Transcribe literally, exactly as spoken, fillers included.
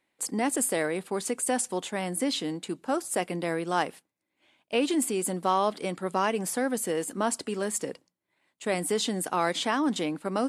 necessary for successful transition to post-secondary life. Agencies involved in providing services must be listed. Transitions are challenging for most